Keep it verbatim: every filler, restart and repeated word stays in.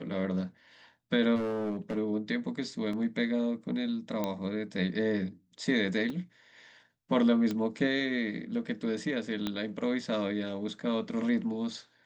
la verdad. Pero, pero hubo un tiempo que estuve muy pegado con el trabajo de Taylor, eh, sí, de Taylor, por lo mismo que lo que tú decías, él ha improvisado y ha buscado otros ritmos